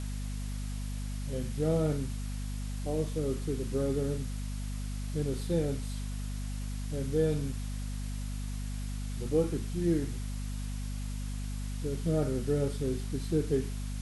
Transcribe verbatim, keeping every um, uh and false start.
And John also to the brethren, in a sense. And then the book of Jude does not address a specific